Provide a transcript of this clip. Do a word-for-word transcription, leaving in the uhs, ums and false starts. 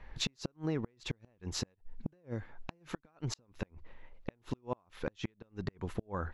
She suddenly raised her head and said, "There, I have forgotten something," and flew off as she had done the day before.